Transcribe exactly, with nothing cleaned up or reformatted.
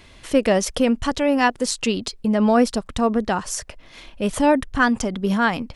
figures came pattering up the street in the moist October dusk. A third panted behind.